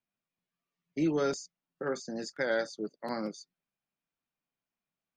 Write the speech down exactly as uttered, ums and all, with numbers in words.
He was first in his class with honors.